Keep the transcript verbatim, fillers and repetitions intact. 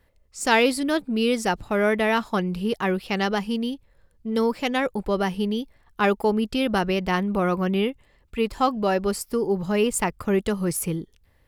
চাৰি জুনত মীৰ জাফৰৰ দ্বাৰা সন্ধি আৰু সেনাবাহিনী, নৌসেনাৰ উপবাহিনী আৰু কমিটিৰ বাবে দান বৰঙণিৰ পৃথক বয় বস্তু উভয়েই স্বাক্ষৰিত হৈছিল।